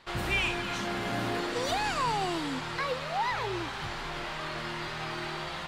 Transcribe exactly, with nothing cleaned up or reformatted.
Peach! Yay! I won!